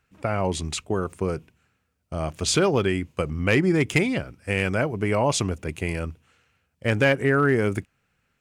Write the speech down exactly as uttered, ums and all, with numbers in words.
thousand square foot uh, facility, but maybe they can, and that would be awesome if they can. And that area of the